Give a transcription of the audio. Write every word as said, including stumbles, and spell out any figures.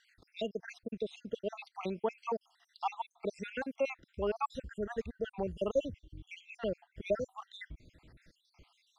punto cinco yardas por encuentro, algo impresionante, poderoso, que se ve el equipo de Monterrey, y cuidado porque